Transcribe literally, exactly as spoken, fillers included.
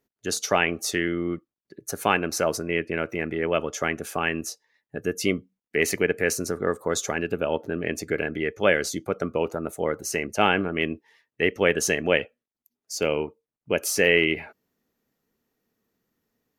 just trying to to find themselves in the you know at the N B A level, trying to find the team. Basically, the Pistons are, of course, trying to develop them into good N B A players. You put them both on the floor at the same time. I mean, they play the same way. So let's say